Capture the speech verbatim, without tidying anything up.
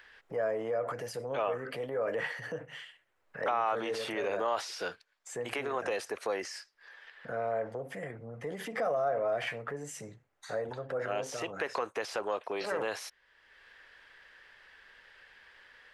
E aí acontece alguma Ah, coisa que ele olha. Aí ele ah, poderia mentira. pegar. Nossa. E o que que Sempre. acontece depois? Ah, boa pergunta. Ele fica lá, eu acho, uma coisa assim. Aí ele não pode Ah, voltar sempre mais. acontece alguma coisa, né?